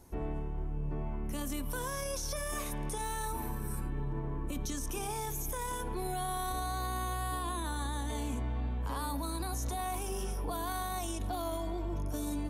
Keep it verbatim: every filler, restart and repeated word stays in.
Cause if I shut down, it just gives them right. I wanna stay wide open.